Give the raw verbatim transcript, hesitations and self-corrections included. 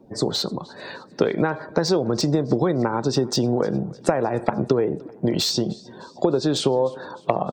做什么。对，那但是我们今天不会拿这些经文再来反对女性，或者是说呃